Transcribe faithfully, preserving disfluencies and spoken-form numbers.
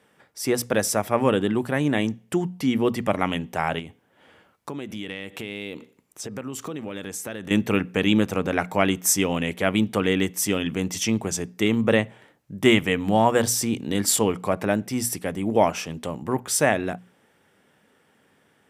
si è espressa a favore dell'Ucraina in tutti i voti parlamentari. Come dire che se Berlusconi vuole restare dentro il perimetro della coalizione che ha vinto le elezioni il venticinque settembre, deve muoversi nel solco atlantistica di Washington, Bruxelles